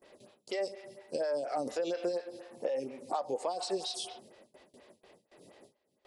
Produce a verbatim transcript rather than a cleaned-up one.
και ε, αν θέλετε ε, αποφάσεις